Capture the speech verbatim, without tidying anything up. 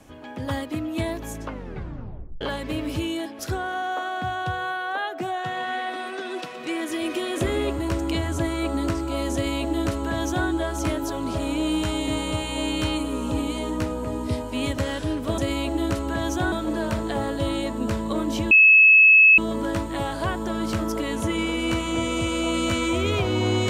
Bleib ihm jetzt, bleib ihm hier tragen. Wir sind gesegnet, gesegnet, gesegnet, besonders jetzt und hier. Wir werden wohl segnet, besonders erleben und jubeln. Er hat durch uns gesiegt.